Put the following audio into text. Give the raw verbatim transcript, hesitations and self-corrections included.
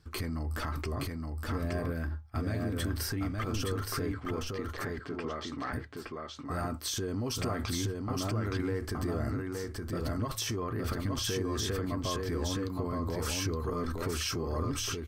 Kinnokatla, where a magnitude three plus earthquake was detected last night. That's uh, most likely an unrelated event, but I'm not sure if I can say the same about the ongoing offshore earthquake swarms.